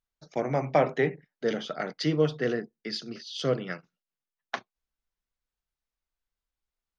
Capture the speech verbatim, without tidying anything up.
forman parte de los archivos del Smithsonian.